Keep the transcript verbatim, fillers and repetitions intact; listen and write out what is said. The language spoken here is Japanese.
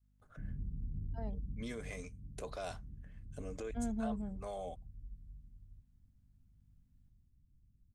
はい、ミュンヘンとかあのドイツ南部の